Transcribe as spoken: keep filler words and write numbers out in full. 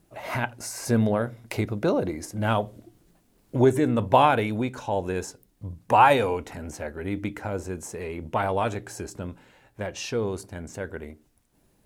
ha- similar capabilities. Now, within the body, we call this biotensegrity because it's a biologic system that shows tensegrity.